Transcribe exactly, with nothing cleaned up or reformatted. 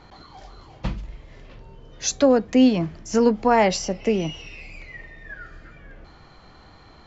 что ты залупаешься ты